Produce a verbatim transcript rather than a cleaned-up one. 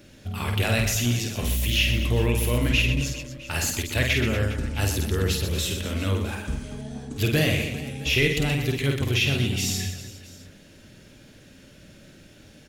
Are galaxies of fish and coral formations as spectacular as the burst of a supernova? The bay, shaped like the cup of a chalice,